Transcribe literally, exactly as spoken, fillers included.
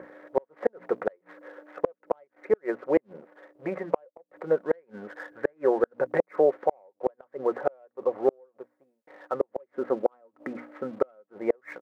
was the sin of the place, swept by furious winds, beaten by obstinate rains, veiled in a perpetual fog where nothing was heard but the roar of the sea and the voices of wild beasts and birds of the ocean.